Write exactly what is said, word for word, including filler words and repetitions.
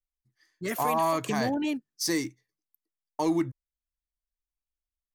Yeah, three in the fucking morning. See, I would